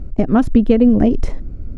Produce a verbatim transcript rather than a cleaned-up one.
It must be getting late.